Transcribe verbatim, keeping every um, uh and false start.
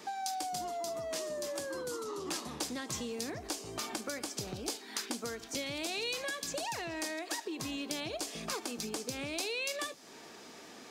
Not here. Birthday. Birthday. Not here. Happy B-Day. Happy B-Day.